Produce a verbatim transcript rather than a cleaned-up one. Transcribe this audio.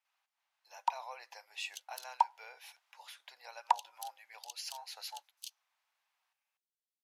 La parole est à Monsieur Alain Leboeuf, pour soutenir l'amendement numéro cent soixante.